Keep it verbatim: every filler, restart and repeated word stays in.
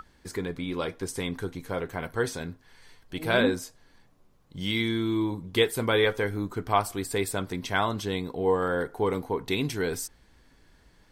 is going to be like the same cookie cutter kind of person, because mm-hmm. you get somebody up there who could possibly say something challenging or quote unquote dangerous.